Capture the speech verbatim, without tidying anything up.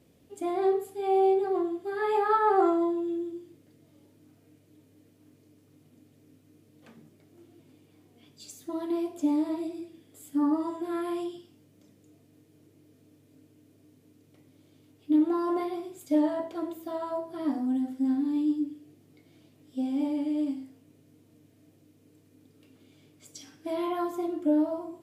dancing on my own. I just wanna dance all night, and I'm all messed up, I'm so out of line, yeah. Stilettos and broke